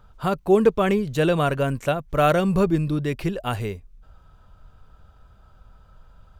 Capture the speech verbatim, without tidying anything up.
हा कोंडपाणी जलमार्गांचा प्रारंभबिंदू देखील आहे.